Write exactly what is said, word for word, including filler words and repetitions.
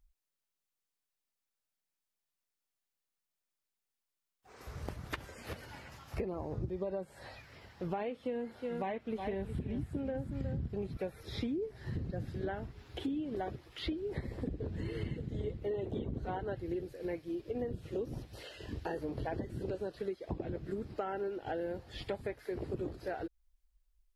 Genau, und über das weiche, weibliche, weibliche Fließende bringe ich das Chi, das La, Ki, La, Chi, die Energie Prana, die Lebensenergie in den Fluss. Also im Klartext sind das natürlich auch alle Blutbahnen, alle Stoffwechselprodukte, alle